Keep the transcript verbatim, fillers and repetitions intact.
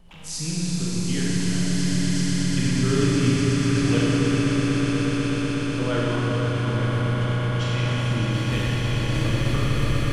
It seems to appear in the early days of